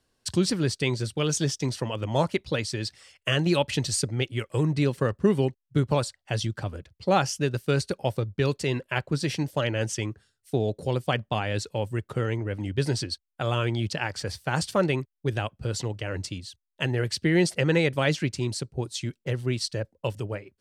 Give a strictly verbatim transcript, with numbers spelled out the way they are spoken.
exclusive listings, as well as listings from other marketplaces, and the option to submit your own deal for approval, Boopos has you covered. Plus, they're the first to offer built-in acquisition financing for qualified buyers of recurring revenue businesses, allowing you to access fast funding without personal guarantees. And their experienced M and A advisory team supports you every step of the way.